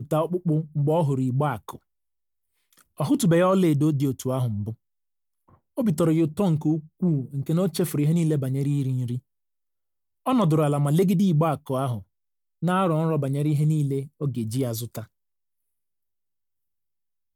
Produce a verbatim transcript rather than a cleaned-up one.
pụta ọkpụkpụ mgbe ọ hụrụ igbe akụ. Ọ hụtụbeghị ọlaedo dị otu ahụ mbụ. Obi tọrọ ya ụtọ nke ukwuu nke na o chefuru ihe niile banyere iri nri. Ọ nọdụrụ ala ma legide igbe akụ ahụ, na-arọ nrọ banyere ihe niile ọ ga-eji ya zụta.